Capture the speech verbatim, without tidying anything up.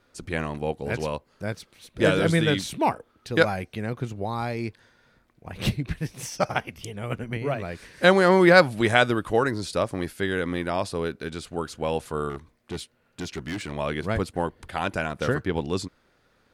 It's a piano and vocal that's, as well. That's yeah. I mean, the, that's smart to yep. like you know because why, why keep it inside? You know what I mean? Right. Like, and we I mean, we have we had the recordings and stuff, and we figured. I mean, also it, it just works well for just distribution. While it gets right. puts more content out there sure. for people to listen.